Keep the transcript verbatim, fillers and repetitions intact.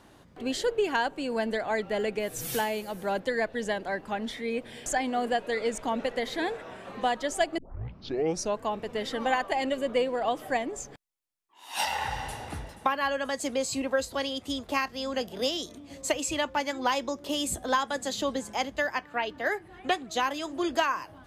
We should be happy when there are delegates flying abroad to represent our country. So I know that there is competition, but just like also competition, but at the end of the day, we're all friends. Panalo naman si Miss Universe twenty eighteen Catriona Gray sa isinampa niyang libel case laban sa showbiz editor at writer ng Diaryong Bulgar.